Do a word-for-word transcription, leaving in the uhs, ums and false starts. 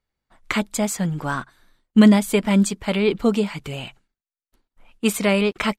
가짜 선과 므낫세 반지파를 보게 하되 이스라엘 각